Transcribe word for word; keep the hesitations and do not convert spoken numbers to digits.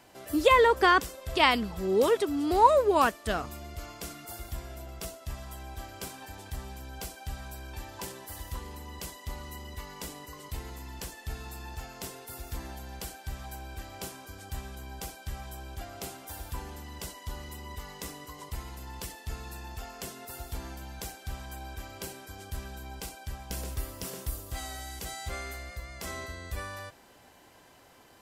Yellow cup can hold more water.